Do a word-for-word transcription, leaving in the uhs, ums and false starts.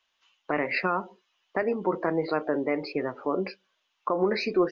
Per això, tan important és la tendència de fons com una situació